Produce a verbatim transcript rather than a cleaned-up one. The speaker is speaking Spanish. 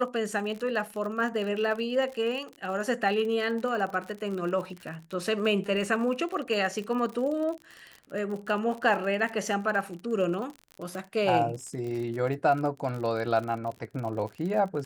los pensamientos y las formas de ver la vida que ahora se está alineando a la parte tecnológica. Entonces me interesa mucho porque así como tú, eh, buscamos carreras que sean para futuro, ¿no? Cosas Ah, que... sí, yo ahorita ando con lo de la nanotecnología, pues